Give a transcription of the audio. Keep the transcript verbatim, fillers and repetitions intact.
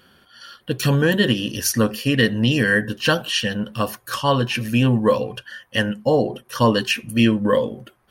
The community is located near the junction of College View Road and Old College View Road.